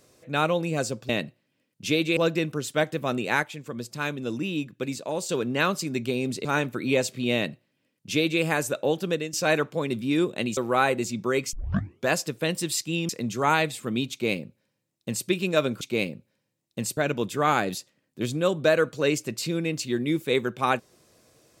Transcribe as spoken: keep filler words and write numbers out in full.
not only has a plan. J J plugged in perspective on the action from his time in the league, but he's also announcing the games in time for E S P N. J J has the ultimate insider point of view, and he's a ride as he breaks best defensive schemes and drives from each game. And speaking of each game, and spreadable drives, there's no better place to tune into your new favorite podcast